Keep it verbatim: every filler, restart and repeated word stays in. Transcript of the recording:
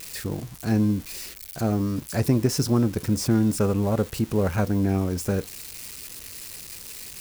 tool. And um, I think this is one of the concerns that a lot of people are having now, is that